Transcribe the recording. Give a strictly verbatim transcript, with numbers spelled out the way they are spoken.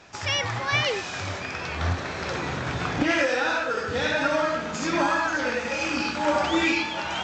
Same place. Give it up for Kevin Horton, two hundred eighty-four feet.